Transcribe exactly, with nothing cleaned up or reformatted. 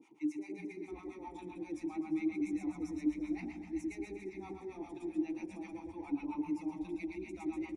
इसके भी फिर आपको ऑप्शन मिल गया सिमा में एक से आपको सिलेक्ट करना है। इसके भी फिर आपको ऑप्शन मिल जाएगा जब आपको अंडर ऑप्शन के लिए काम है